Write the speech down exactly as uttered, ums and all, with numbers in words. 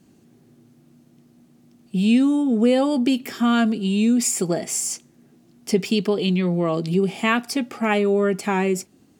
You will become useless to people in your world. You have to prioritize